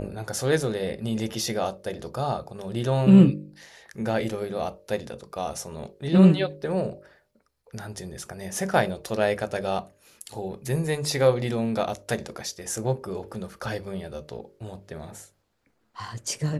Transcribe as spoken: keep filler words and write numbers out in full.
なんかそれぞれに歴史があったりとか、この理う論ん。がいろいろあったりだとか、その理論によっうん。ても、なんていうんですかね、世界の捉え方が、こう、全然違う理論があったりとかして、すごく奥の深い分野だと思ってます。あ、違い